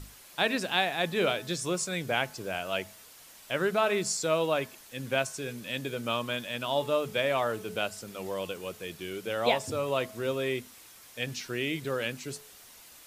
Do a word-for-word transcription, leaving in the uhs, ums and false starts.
I just, I, I do. I, just listening back to that, like, everybody's so, like, invested in, into the moment. And although they are the best in the world at what they do, they're yeah. also, like, really intrigued or interested